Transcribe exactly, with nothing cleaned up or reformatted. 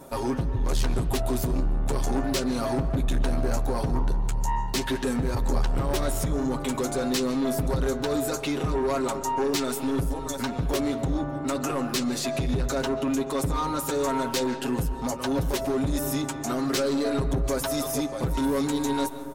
hood, washinda kukuzoom kwa hood ndani ya hood nikitembea kwa hood nikitembea kwa na wasiu wakingoja ni wamus ngware boys akirau wala una snooze kwa miguu na ground nimeshikilia karutu liko sana sayo wanadai truth mapufa polisi na mraia lokupasisi watu wa mini na